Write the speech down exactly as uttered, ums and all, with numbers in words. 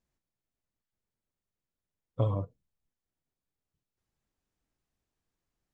اه.